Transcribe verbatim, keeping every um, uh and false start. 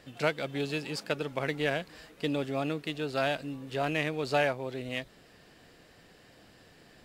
Drug abuse इस कदर बढ़ गया है कि नौजवानों की जो जानें हैं वो ज़ाया हो रही हैं।